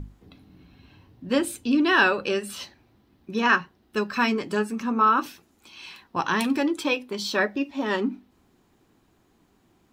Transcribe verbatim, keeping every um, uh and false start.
This, you know, is, yeah, the kind that doesn't come off. Well, I'm going to take this Sharpie pen